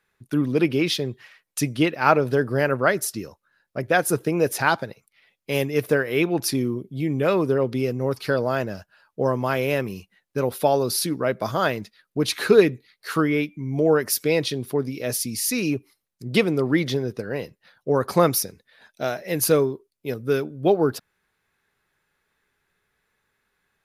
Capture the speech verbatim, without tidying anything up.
through litigation to get out of their grant of rights deal. Like that's the thing that's happening. And if they're able to, you know, there'll be a North Carolina or a Miami that'll follow suit right behind, which could create more expansion for the S E C, given the region that they're in, or a Clemson. Uh, and so, you know, the, what we're